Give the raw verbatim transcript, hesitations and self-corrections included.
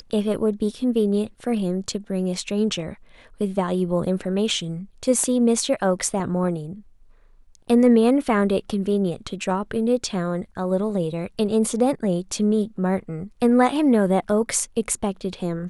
if it would be convenient for him to bring a stranger, with valuable information, to see Mister Oakes that morning. And the man found it convenient to drop into town a little later and incidentally to meet Martin and let him know that Oakes expected him.